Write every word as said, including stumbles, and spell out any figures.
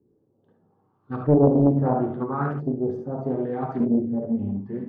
La probabilità di trovarsi due stati alleati militarmente